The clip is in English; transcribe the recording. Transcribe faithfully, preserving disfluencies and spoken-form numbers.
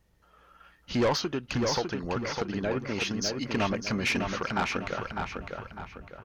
He also did consulting work for the United Nations Economic Commission for Africa.